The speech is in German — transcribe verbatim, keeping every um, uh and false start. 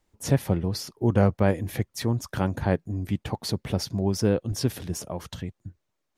Cephalus oder bei Infektionskrankheiten wie Toxoplasmose und Syphilis auftreten.